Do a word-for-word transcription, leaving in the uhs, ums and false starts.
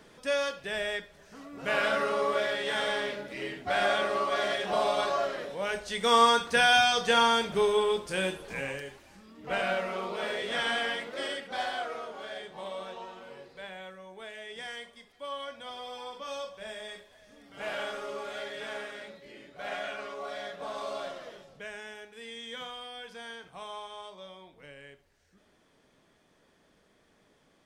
Today, bear away, Yankee, bear away, boy. What you gonna tell John Gould today? Bear away, Yankee, bear away, boy. Bear away, Yankee, for Noble Bay. Bear away, Yankee, bear away, boy. Bend the oars and haul away.